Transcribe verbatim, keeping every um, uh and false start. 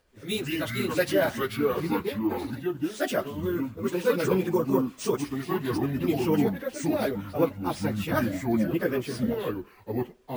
В Минске, Ташкенте, Зачат. Где, где? Зачат. Вы что, не знаете знаменитый город, город Сочи? Нет, Сочи, я знаю. А вот Асачат никогда не знаю.